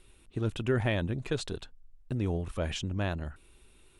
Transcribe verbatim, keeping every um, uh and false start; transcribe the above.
He lifted her hand and kissed it, in the old-fashioned manner.